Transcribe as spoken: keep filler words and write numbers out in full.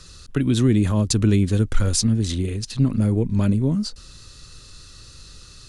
but it was really hard to believe that a person of his years did not know what money was.